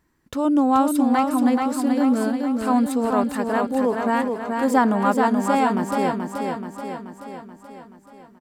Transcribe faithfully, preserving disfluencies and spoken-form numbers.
थ' न'आव संनाय खावनायखौसो लोङो, टाउन सहराव थाग्रा बर'फ्रा गोजा नङाब्लानो जाया माथो।